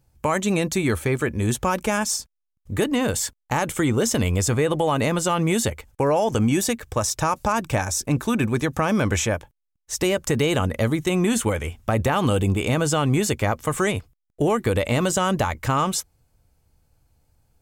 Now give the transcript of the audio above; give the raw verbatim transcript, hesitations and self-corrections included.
Barging into your favorite news podcasts? Good news. Ad-free listening is available on Amazon Music for all the music plus top podcasts included with your Prime membership. Stay up to date on everything newsworthy by downloading the Amazon Music app for free or go to amazon dot com.